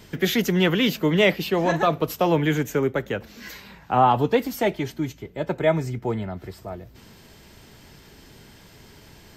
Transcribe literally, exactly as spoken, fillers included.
Пишите мне в личку, у меня их еще вон там под столом лежит целый пакет. А вот эти всякие штучки, это прямо из Японии нам прислали.